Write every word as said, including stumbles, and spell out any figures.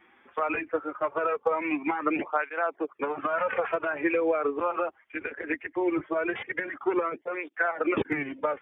سوالۍ څخه خبره کوم زما د مخابراتو د وزارت څخه دا هیله او ارزو ده چې د کجکي په ولسوالۍ کې بالکل هم کار نه کوي. بس